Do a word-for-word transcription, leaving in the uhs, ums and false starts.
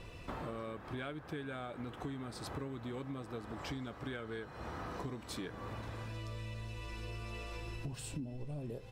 prijavitelja nad kojima se sprovodi odmazda zbog čina prijave korupcije. Ušli smo u ralje